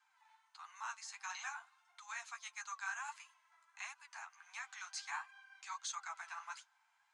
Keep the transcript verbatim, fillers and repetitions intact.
Τον μάδισε καλά, του έφαγε και το καράβι, έπειτα μια κλωτσιά κι όξο καπετάν μαθ...